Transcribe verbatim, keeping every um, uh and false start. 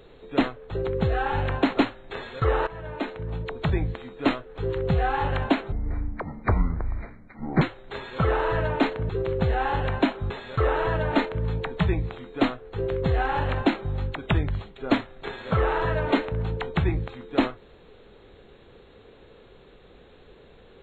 done? The things you done. The things you done. The things you done. The things you done.